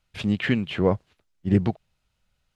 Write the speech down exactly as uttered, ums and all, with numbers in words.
Fini qu'une, tu vois. Il est beaucoup.